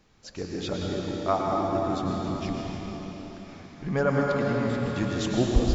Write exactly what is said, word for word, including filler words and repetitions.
que é de janeiro a dois mil e vinte e um. Primeiramente, queríamos pedir desculpas